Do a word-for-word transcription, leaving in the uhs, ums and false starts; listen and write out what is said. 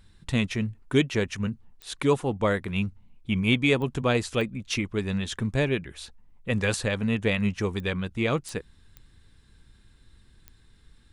attention, good judgment, skillful bargaining, he may be able to buy slightly cheaper than his competitors, and thus have an advantage over them at the outset.